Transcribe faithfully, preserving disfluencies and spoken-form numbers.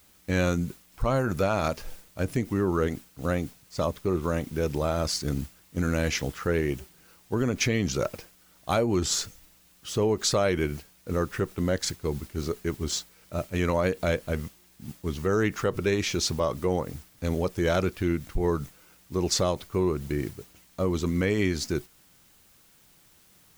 And prior to that, I think we were ranked, ranked South Dakota was ranked dead last in international trade. We're going to change that. I was so excited at our trip to Mexico because it was, uh, you know, I, I, I was very trepidatious about going and what the attitude toward little South Dakota would be. But I was amazed at